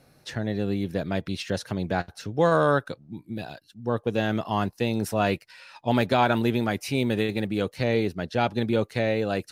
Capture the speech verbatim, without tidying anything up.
maternity leave that might be stressed coming back to work, work with them on things like, oh my God, I'm leaving my team. Are they going to be okay? Is my job going to be okay? Like